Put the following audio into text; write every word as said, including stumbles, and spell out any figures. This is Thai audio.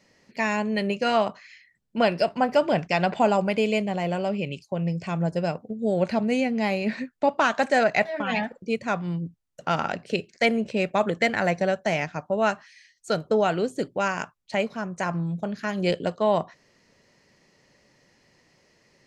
การอันนี้ก็เหมือนกับมันก็เหมือนกันนะพอเราไม่ได้เล่นอะไรแล้วเราเห็นอีกคนนึงทำเราจะแบบโอ้โหทำได้ยังไงเพราะปาก็จะแอดใช่ไหม มายคนที่ทำเอ่อเคเต้นเคป๊อปหรือเต้นอะไรก็แล้วแต่ค่ะเพราะว่าส่วนตัวรู้สึกว่าใช้ความจำค่อนข้างเยอะแล้วก็